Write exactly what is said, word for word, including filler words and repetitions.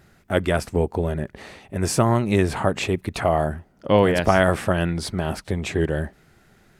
a guest vocal in it. And the song is Heart Shaped Guitar. Oh, yes. It's by our friends Masked Intruder.